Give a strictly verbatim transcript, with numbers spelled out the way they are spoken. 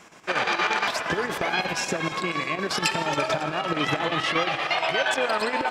thirty-five seventeen. Anderson coming on the timeout, leaves that one short. Gets it on rebound.